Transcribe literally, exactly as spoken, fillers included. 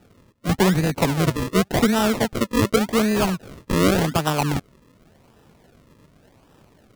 Kuitenkin on hyvin yksinäiset, jotenkin on luontavällä